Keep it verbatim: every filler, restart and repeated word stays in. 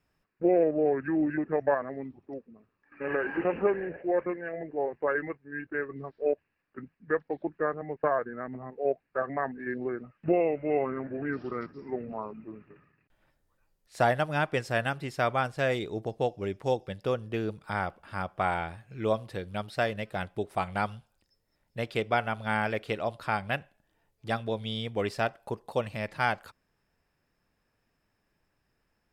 โว้โว้อยู่อยู่แถวบ้านมันบ่ตกนะนั่นแหละอยู่ทั้งเทิงครัวทั้งยังมันก็ใสมันมีแต่มันหักออกเป็นแบบปรากฏการณ์ธรรมชาตินี่นะมันหักออกจากน้ำเองเลยนะบ่บ่ยังบ่มีผู้ใดลงมาเบิ่งสายน้ำงาเป็นสายน้ำที่ชาวบ้านใช้อุปโภคบริโภคเป็นต้นดื่มอาบหาปลารวมถึงน้ำใช้ในการปลูกฝังน้ำในเขตบ้านน้ำงาและเขตอ้อมข้างนั้นยังบ่มีบริษัทขุดค้นแร่ธาตุ